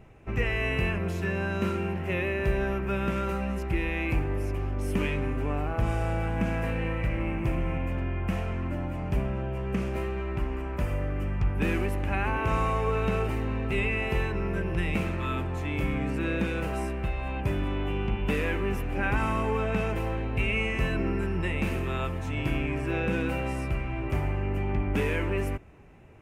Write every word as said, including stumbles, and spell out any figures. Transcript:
Redemption, heaven's gates swing wide. There is power in the name of Jesus. There is power in the name of Jesus. There is